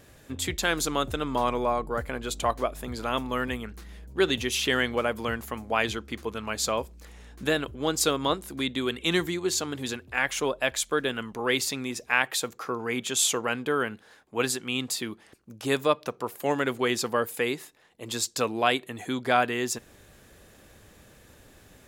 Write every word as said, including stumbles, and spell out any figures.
And two times a month in a monologue where I kind of just talk about things that I'm learning and really just sharing what I've learned from wiser people than myself. Then once a month, we do an interview with someone who's an actual expert in embracing these acts of courageous surrender and what does it mean to give up the performative ways of our faith and just delight in who God is.